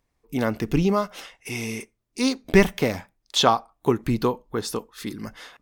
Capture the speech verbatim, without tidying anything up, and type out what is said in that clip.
in anteprima e, e perché ci ha colpito questo film.